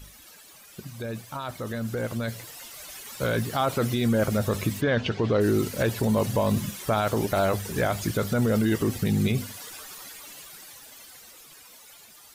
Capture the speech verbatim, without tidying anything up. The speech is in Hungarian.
de egy átlagembernek, egy átlag gamernek, aki tényleg csak odaül egy hónapban pár órát játszik, tehát nem olyan őrült, mint mi,